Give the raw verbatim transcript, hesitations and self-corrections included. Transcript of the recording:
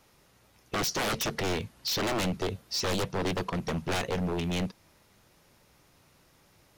Esto ha hecho que, solamente, se haya podido contemplar el movimiento